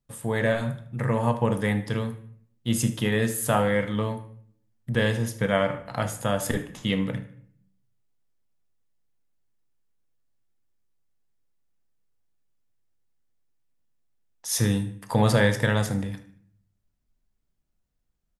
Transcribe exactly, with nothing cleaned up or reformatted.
fuera, roja por dentro, y si quieres saberlo, debes esperar hasta septiembre. Sí, ¿cómo sabes que era la sandía?